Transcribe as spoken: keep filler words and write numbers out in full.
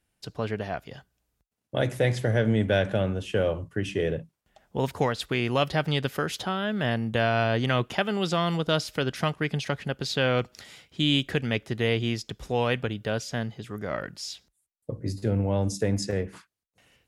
It's a pleasure to have you. Mike, thanks for having me back on the show. Appreciate it. Well, of course, we loved having you the first time, and, uh, you know, Kevin was on with us for the trunk reconstruction episode. He couldn't make today. He's deployed, but he does send his regards. Hope he's doing well and staying safe.